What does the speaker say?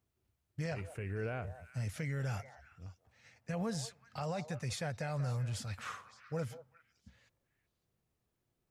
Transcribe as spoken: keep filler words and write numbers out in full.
Yeah. They figure it out. They figure it out. That was, I like that they sat down though and just like, what if,